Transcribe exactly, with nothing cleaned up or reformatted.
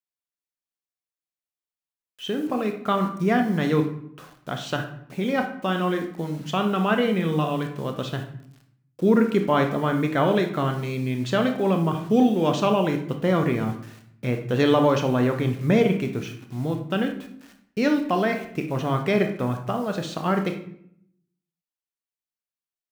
Symboliikka on jännä juttu. Tässä hiljattain oli, kun Sanna Marinilla oli tuota se kurkipaita vai mikä olikaan, niin, niin se oli kuulemma hullua salaliittoteoriaa, että sillä voisi olla jokin merkitys. Mutta nyt Iltalehti osaa kertoa tällaisessa artikkelissa,